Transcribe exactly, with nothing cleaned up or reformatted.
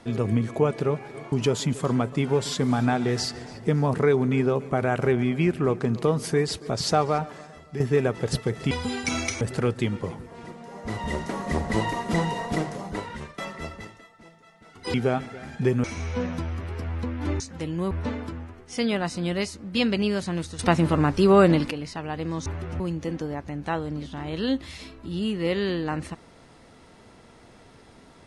del dos mil cuatro, cuyos informativos semanales hemos reunido para revivir lo que entonces pasaba desde la perspectiva de nuestro tiempo. De nuevo. Del nuevo. Señoras, señores, bienvenidos a nuestro espacio informativo en el que les hablaremos de un intento de atentado en Israel y del lanzamiento